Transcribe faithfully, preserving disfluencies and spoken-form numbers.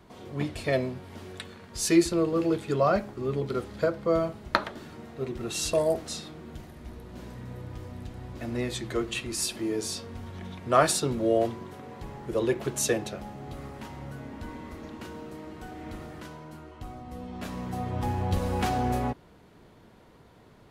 We can season a little if you like, a little bit of pepper, a little bit of salt, and there's your goat cheese spheres, nice and warm with a liquid center.